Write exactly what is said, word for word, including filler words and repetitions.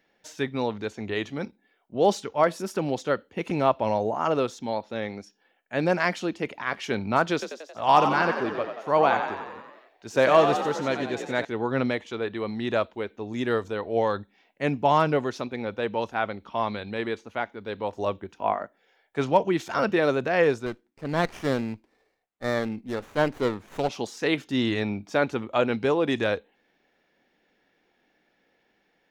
signal of disengagement, we'll st- our system will start picking up on a lot of those small things and then actually take action, not just automatically, but proactively, to say, oh, this person might be disconnected. We're going to make sure they do a meetup with the leader of their org and bond over something that they both have in common. Maybe it's the fact that they both love guitar. Because what we found at the end of the day is that connection and, you know, sense of social safety and sense of an ability to